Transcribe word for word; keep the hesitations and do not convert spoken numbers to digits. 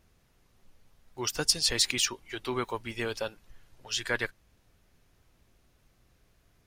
Gustatzen zaizkizu YouTubeko bideoetan musikariak